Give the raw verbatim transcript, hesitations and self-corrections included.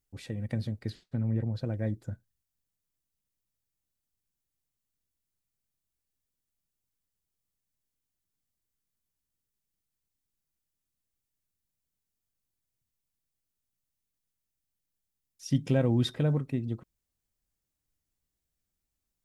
Uy, hay una canción que suena muy hermosa, la gaita. Sí, claro, búscala porque yo